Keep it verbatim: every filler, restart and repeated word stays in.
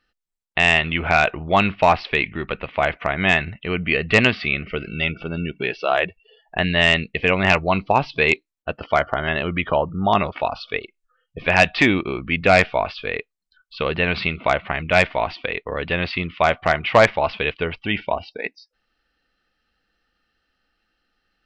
and you had one phosphate group at the five prime end, it would be adenosine, for the named for the nucleoside. And then if it only had one phosphate at the five prime end, it would be called monophosphate. If it had two, it would be diphosphate. So adenosine five prime diphosphate, or adenosine five prime triphosphate if there are three phosphates.